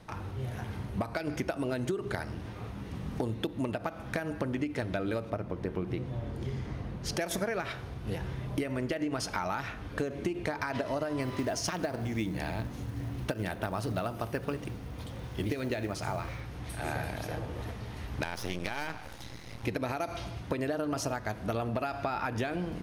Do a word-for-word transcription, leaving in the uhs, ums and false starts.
Bahkan kita menganjurkan untuk mendapatkan pendidikan dan lewat partai politik secara sukarela. Ya. Yang menjadi masalah ketika ada orang yang tidak sadar dirinya ternyata masuk dalam partai politik. Itu yang menjadi masalah. Nah, sehingga kita berharap penyadaran masyarakat dalam beberapa ajang